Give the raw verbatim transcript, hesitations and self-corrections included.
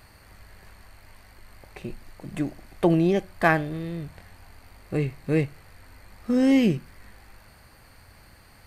โอเคอยู่ตรงนี้ละกันเฮ้ยเฮ้ยเฮ้ย